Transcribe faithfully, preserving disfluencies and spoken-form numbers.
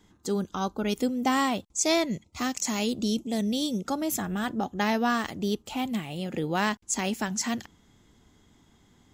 จูนอัลกอริทึมได้เช่นถ้าใช้ Deep Learning ก็ไม่สามารถบอกได้ว่า Deep แค่ไหนหรือว่าใช้ฟังก์ชัน